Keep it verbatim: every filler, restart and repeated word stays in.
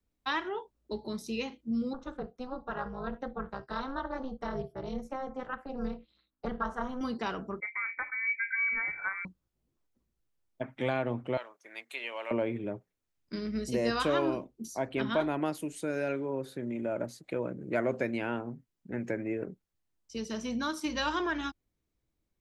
carro o consigues mucho efectivo para moverte, porque acá en Margarita, a diferencia de Tierra Firme, el pasaje es muy caro, porque Ah, claro, claro, tienen que llevarlo a la isla. ujú, si De te vas a... hecho, aquí en Ajá, Panamá sucede algo similar, así que bueno, ya lo tenía entendido. sí, o sea, si no, si te vas a manejar